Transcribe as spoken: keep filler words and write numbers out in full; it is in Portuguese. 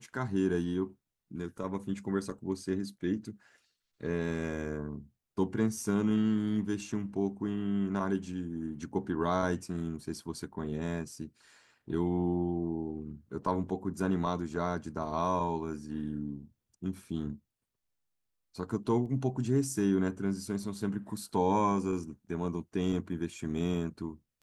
de carreira e eu eu estava a fim de conversar com você a respeito. Estou pensando em investir um pouco em, na área de, de copywriting, não sei se você conhece. Eu eu estava um pouco desanimado já de dar aulas e, enfim. Só que eu estou com um pouco de receio, né? Transições são sempre custosas, demandam tempo, investimento.